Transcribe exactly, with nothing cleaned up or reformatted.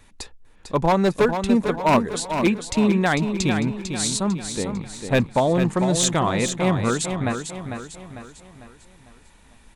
Upon the thirteenth of August, eighteen nineteen, something had fallen from the sky at Amherst, Massachusetts.